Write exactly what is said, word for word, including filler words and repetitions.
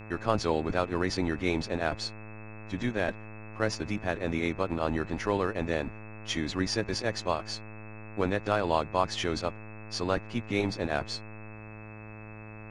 your console without erasing your games and apps. To do that, press the D-pad and the A button on your controller and then, choose Reset this Xbox. When that dialog box shows up, select Keep Games and Apps.